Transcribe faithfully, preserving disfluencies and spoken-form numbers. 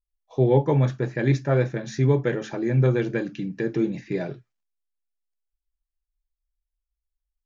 Jugó como especialista defensivo pero saliendo desde el quinteto inicial.